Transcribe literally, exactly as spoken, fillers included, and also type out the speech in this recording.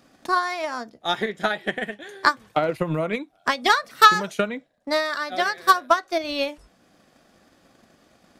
tired. Are you tired? Uh, tired from running? I don't have... Too much running? No, I don't okay. have battery.